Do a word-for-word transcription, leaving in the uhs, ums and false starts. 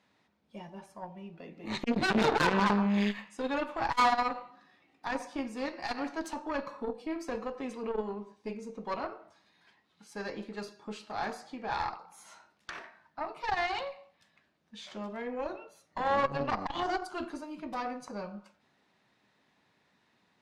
Yeah, that's all me, baby. So we're going to put our ice cubes in, and with the Tupperware Cool Cubes, they've got these little things at the bottom so that you can just push the ice cube out. Okay. The strawberry ones. Oh, they're not, oh that's good because then you can bite into them.